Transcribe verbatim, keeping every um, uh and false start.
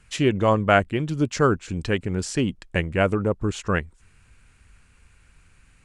She had gone back into the church and taken a seat and gathered up her strength.